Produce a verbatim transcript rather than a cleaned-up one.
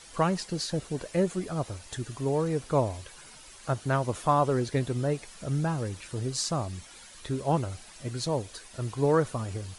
Christ has settled every other to the glory of God, and now the Father is going to make a marriage for his Son to honor, exalt, and glorify him